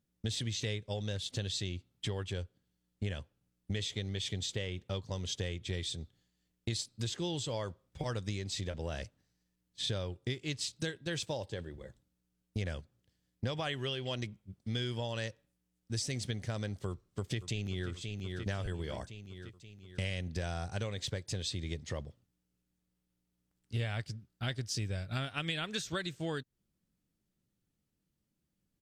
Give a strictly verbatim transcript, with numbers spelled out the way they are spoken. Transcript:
Mississippi State, Ole Miss, Tennessee, Georgia, you know, Michigan, Michigan State, Oklahoma State, Jason. It's, the schools are part of the N C double A. So it, it's there, there's fault everywhere. You know, nobody really wanted to move on it. This thing's been coming for, for fifteen years. fifteen years. Now here we are. And uh, I don't expect Tennessee to get in trouble. Yeah, I could I could see that. I, I mean, I'm just ready for it.